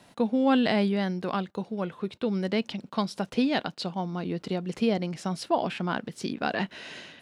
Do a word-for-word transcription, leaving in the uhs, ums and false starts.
Alkohol är ju ändå alkoholsjukdom. När det kan konstaterat så har man ju ett rehabiliteringsansvar som arbetsgivare.